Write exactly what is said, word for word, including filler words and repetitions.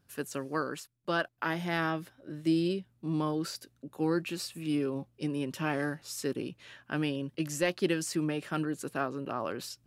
fits are worse, but I have the most gorgeous view in the entire city. I mean, executives who make hundreds of thousands of dollars